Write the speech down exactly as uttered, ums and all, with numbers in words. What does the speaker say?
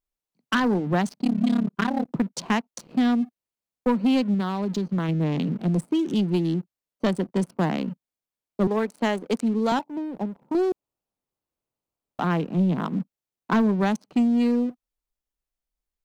I will rescue him. I will protect him, for he acknowledges my name. And the C E V says it this way. The Lord says, if you love me and who I am, I will rescue you.